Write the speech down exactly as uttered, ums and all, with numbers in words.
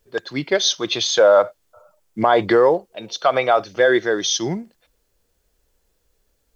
the Tweakers, which is uh, my girl, and it's coming out very, very soon.